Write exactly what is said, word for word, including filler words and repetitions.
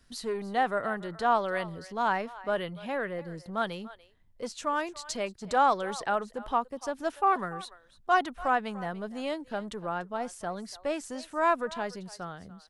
who never earned a dollar in his life but inherited his money, is trying to take the dollars out of the pockets of the farmers by depriving them of the income derived by selling spaces for advertising signs.